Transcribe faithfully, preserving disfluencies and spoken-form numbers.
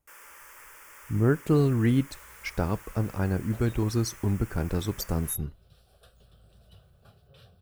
Myrtle Reed starb an einer Überdosis unbekannter Substanzen.